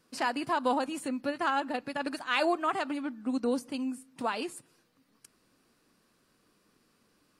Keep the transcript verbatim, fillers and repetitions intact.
शादी था, बहुत ही सिंपल था, घर पे था, because I would not have been able to do those things twice.